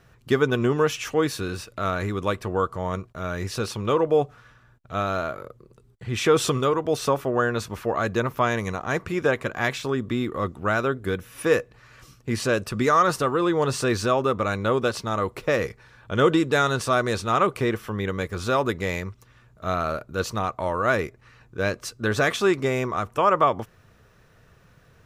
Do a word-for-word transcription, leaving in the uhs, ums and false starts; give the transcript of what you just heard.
Given the numerous choices uh, he would like to work on, uh, he says some notable. Uh, he shows some notable self-awareness before identifying an I P that could actually be a rather good fit. He said, "To be honest, I really want to say Zelda, but I know that's not okay. I know deep down inside me it's not okay to, for me to make a Zelda game uh, that's not all right. That there's actually a game I've thought about before."